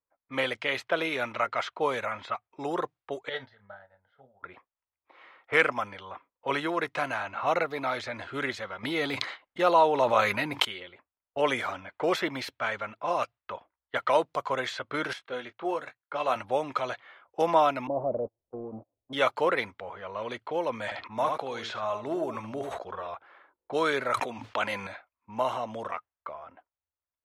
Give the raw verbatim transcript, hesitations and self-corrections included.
Melkeistä liian rakas koiransa Lurppu ensimmäinen suuri. Hermannilla oli juuri tänään harvinaisen hyrisevä mieli ja laulavainen kieli. Olihan kosimispäivän aatto ja kauppakorissa pyrstöili tuore kalan vonkale omaan maharottuun ja korin pohjalla oli kolme makoisaa luun muhkuraa koirakumppanin mahamurakkaan.